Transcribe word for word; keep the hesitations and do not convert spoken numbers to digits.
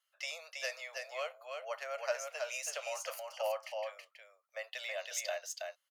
team, then you then work, work whatever, whatever has the has least, the amount, least of amount of thought, thought to, to mentally understand. understand.